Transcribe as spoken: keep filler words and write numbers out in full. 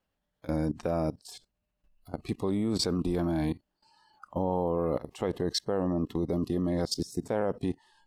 uh, that uh, people use M D M A or try to experiment with M D M A-assisted therapy